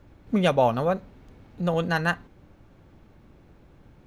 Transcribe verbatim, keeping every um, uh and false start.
มึงอย่าบอกนะว่าโน้ตนั้นอะ